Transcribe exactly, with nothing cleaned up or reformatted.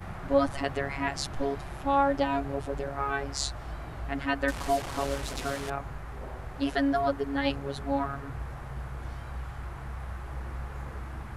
Both had their hats pulled far down over their eyes, and had their coat collars turned up, even though the night was warm.